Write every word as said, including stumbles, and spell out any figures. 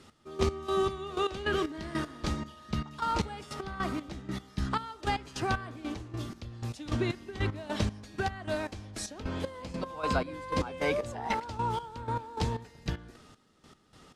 Little man, always flying, always trying to be bigger, better, something. The boys I used in my Vegas act.